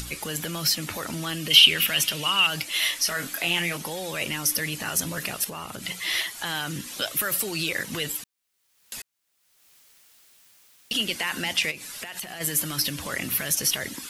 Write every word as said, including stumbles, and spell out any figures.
It was the most important one this year for us to log. So our annual goal right now is thirty thousand workouts logged um, for a full year. With we can get that metric, that to us is the most important for us to start